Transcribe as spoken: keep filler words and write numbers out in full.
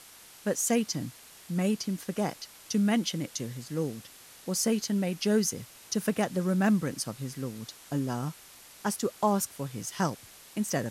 But Satan made him forget to mention it to his Lord, or Satan made Joseph to forget the remembrance of his Lord, Allah, as to ask for his help instead of